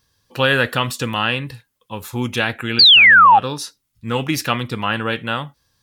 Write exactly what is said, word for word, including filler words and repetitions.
Player that comes to mind of who Jack Grealish kind of models, nobody's coming to mind right now.